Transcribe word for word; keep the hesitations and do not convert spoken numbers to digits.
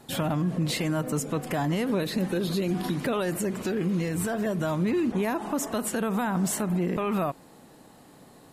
Szłam dzisiaj na to spotkanie właśnie też dzięki koledze, który mnie zawiadomił. Ja pospacerowałam sobie po Lwowie.